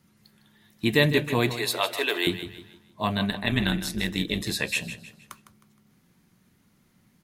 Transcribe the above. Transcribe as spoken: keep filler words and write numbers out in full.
He then deployed his artillery on an eminence near the intersection.